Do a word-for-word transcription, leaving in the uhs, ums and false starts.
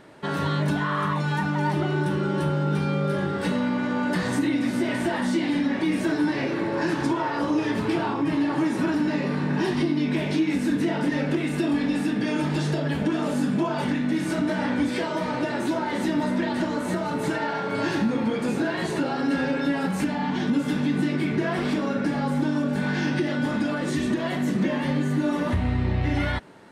Среди всех сообщений написанных твоя улыбка у меня в избранных. И никакие судебные приставы не заберут то, что мне было судьбой приписано. Пусть холодная злая зима спрятала солнце, но будто знаешь, что оно вернется. Наступит день, когда холода уснут, я буду очень ждать тебя весну.